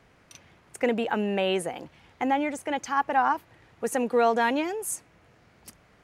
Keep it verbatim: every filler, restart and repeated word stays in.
It's gonna be amazing. And then you're just gonna top it off with some grilled onions